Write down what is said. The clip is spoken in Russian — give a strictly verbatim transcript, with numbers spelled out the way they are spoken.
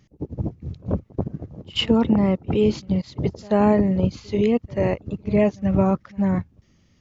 черная песня специальный света и грязного окна